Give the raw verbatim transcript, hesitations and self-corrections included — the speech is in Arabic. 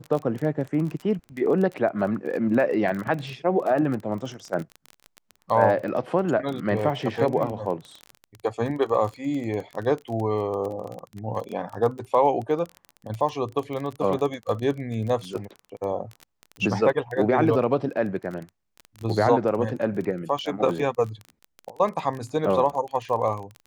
الطاقه اللي فيها كافيين كتير بيقول لك لا ممن... لا يعني ما حدش يشربه اقل من تمنتاشر سنه. اه آه الاطفال لا عشان ما ينفعش يشربوا قهوه الكافيين خالص. الكافيين بيبقى فيه حاجات و م- يعني حاجات بتفوق وكده، ما ينفعش للطفل لان الطفل اه ده بيبقى بيبني نفسه، مش بالظبط مش محتاج بالظبط الحاجات دي وبيعلي دلوقتي. ضربات القلب كمان، وبيعلي بالظبط، ما ضربات القلب ما جامد، ينفعش يبدأ فمؤذي. فيها بدري. والله انت حمستني اه بصراحة اروح اشرب قهوة.